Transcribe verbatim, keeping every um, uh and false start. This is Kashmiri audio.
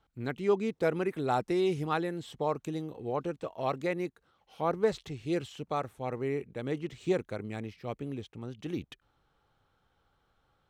نَٹی یوگی ٹٔرمٔرِک لاتے ، ہِمالین سپارکلِنٛگ واٹر تہٕ آرگینِک ہارویسٹ ہیر سپار فاروے ڈیمیجڈ ہیر کَر میانہِ شاپنگ لسٹہٕ منٛز ڈیلیٖٹ۔